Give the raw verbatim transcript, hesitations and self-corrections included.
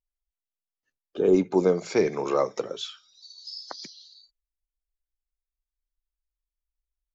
Què hi podem fer, nosaltres?